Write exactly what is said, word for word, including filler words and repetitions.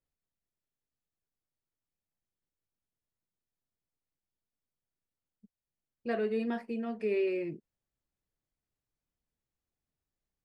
Claro, yo imagino que